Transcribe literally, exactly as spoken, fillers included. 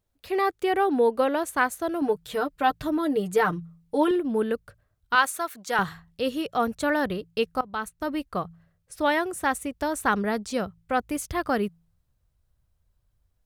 ଦାକ୍ଷିଣାତ୍ୟର ମୋଗଲ ଶାସନମୁଖ୍ୟ ପ୍ରଥମ ନିଜାମ୍ ଉଲ୍ ମୁଲ୍କ୍ ଆସଫ୍ ଜାହ୍ ଏହି ଅଞ୍ଚଳରେ ଏକ ବାସ୍ତବିକ ସ୍ୱୟଂଶାସିତ ସାମ୍ରାଜ୍ୟ ପ୍ରତିଷ୍ଠା କରି ।